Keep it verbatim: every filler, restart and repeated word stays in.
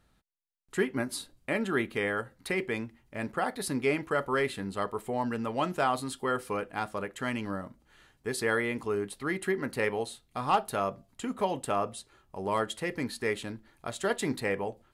Treatments, injury care, taping, and practice and game preparations are performed in the one thousand square foot athletic training room. This area includes three treatment tables, a hot tub, two cold tubs, a large taping station, a stretching table,